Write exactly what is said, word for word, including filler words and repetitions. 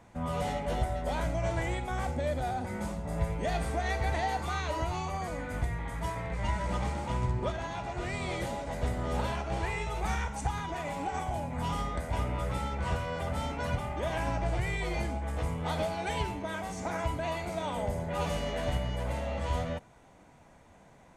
I'm gonna leave my paper. Yes, Frank can have my room. But I believe, I believe my time ain't long. Yeah, I believe, I believe my time ain't long.